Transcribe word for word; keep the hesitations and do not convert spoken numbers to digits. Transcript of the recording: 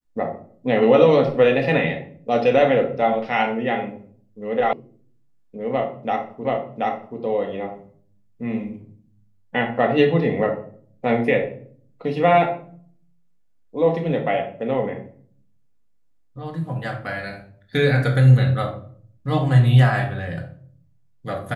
แบบอยากรู้ว่าโลกเราจะไปได้แค่ไหนอะเราจะได้ไปแบบดาวอังคารหรือยังหรือว่าดาวหรือแบบดาวหรือแบบดาวพลูโตอย่างนี้เนาะอืมอ่ะก่อนที่จะพูดถึงแบบพลังพิเศษคุณคิดว่าโลกที่คุณอยากไปอะเป็นโลกไหนโลกที่ผมอยากไปนะคืออาจจะเป็นเหมือนแบบโลกในนิยายไปเลยอะแบบแฟ